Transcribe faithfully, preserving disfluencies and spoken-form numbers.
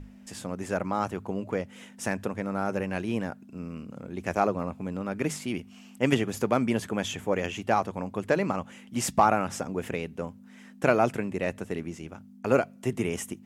se sono disarmati o comunque sentono che non ha adrenalina, mh, li catalogano come non aggressivi, e invece questo bambino, siccome esce fuori agitato con un coltello in mano, gli sparano a sangue freddo, tra l'altro in diretta televisiva. Allora te diresti,